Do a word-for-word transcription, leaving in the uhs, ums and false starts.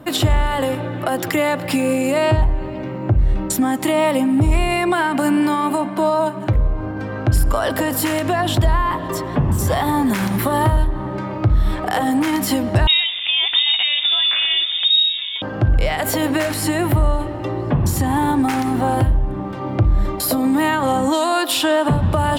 Кричали под крепкие, смотрели мимо бы, но в упор. Сколько тебя ждать заново, а не тебя. Я тебе всего самого сумела лучшего пожелать.